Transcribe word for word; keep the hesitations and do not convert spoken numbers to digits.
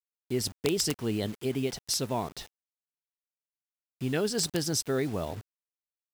is basically an idiot savant. He knows his business very well,